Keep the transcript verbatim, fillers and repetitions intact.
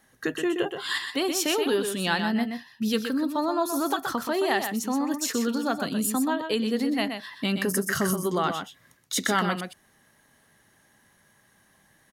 kötüydü. Ve, Ve şey oluyorsun yani, yani hani bir yakının falan olsa zaten kafayı yersin. İnsanlar da çıldırdı zaten. İnsanlar elleriyle enkazı kazıdılar çıkarmak